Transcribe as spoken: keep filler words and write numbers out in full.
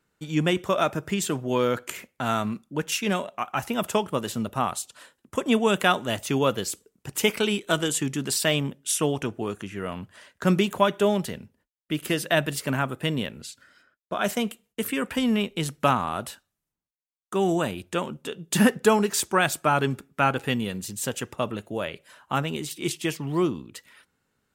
You may put up a piece of work, um, which, you know, I think I've talked about this in the past. Putting your work out there to others, particularly others who do the same sort of work as your own, can be quite daunting because everybody's going to have opinions. But I think if your opinion is bad, go away. Don't don't express bad bad opinions in such a public way. I think it's it's just rude.